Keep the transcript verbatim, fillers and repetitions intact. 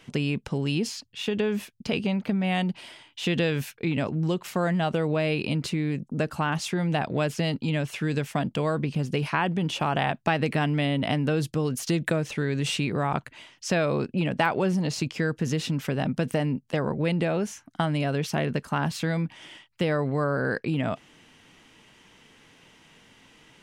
The police should have taken command, should have, you know, looked for another way into the classroom that wasn't, you know, through the front door, because they had been shot at by the gunman and those bullets did go through the sheetrock. So, you know, that wasn't a secure position for them. But then there were windows on the other side of the classroom. There were, you know,